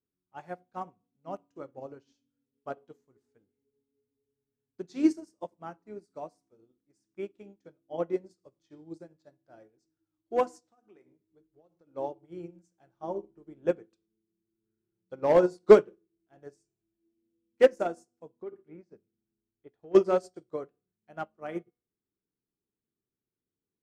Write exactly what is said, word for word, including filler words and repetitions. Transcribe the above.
I have come not to abolish, but to fulfill. The Jesus of Matthew's Gospel is speaking to an audience of Jews and Gentiles who are struggling with what the law means and how do we live it. The law is good and it gives us for good reason. It holds us to good and upright